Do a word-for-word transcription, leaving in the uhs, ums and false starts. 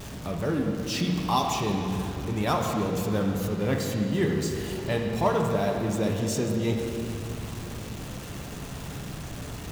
a very cheap option in the outfield for them for the next few years. And part of that is that he says the Yankees